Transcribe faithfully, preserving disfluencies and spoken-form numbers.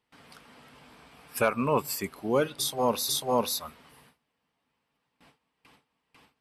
Trennuḍ tikwal sɣur-sen.